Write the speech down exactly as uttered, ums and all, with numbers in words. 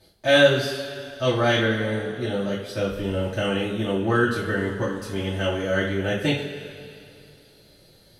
As a writer, you know, like yourself, you know, comedy, you know, words are very important to me in how we argue. And I think